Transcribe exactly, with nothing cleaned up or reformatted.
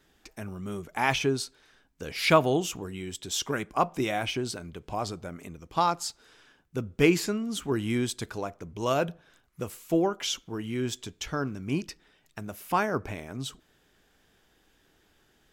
and remove ashes. The shovels were used to scrape up the ashes and deposit them into the pots. The basins were used to collect the blood. The forks were used to turn the meat. And the fire pans